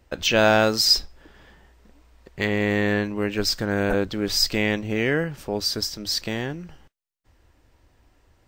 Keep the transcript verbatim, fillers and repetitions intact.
jazz. And we're just gonna do a scan here, full system scan.